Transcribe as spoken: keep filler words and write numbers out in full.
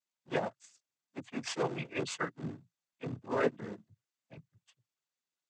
Yes, if you show me a certain embroidered